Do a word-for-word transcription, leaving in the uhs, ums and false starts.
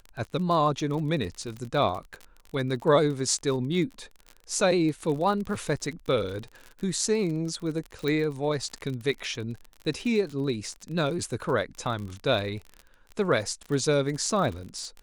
at the marginal minute of the dark, when the grove is still mute, save for one prophetic bird who sings with a clear-voiced conviction that he at least knows the correct time of day, the rest preserving silence,